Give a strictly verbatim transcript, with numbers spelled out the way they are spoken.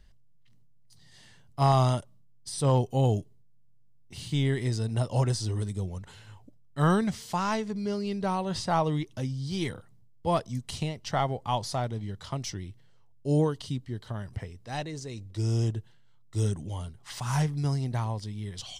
Uh, so, oh, here is another, oh, this is a really good one. Earn five million dollars salary a year, but you can't travel outside of your country or keep your current pay. That is a good, good one. five million dollars a year is